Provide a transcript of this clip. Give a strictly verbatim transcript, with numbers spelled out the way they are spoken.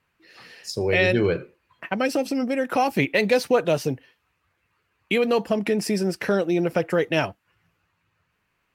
It's the way and to do it. Have myself some embittered coffee. And guess what, Dustin? Even though pumpkin season is currently in effect right now,